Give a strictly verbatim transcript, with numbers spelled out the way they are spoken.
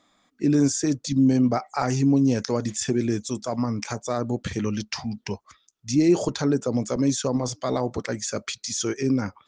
e leng se timmeng baahi monyetla wa ditshebeletso tsa mantlha tsa bophelo le thuto. D A e kgothaletsa motsamaiso wa masepala ho potlakisa phetiso ena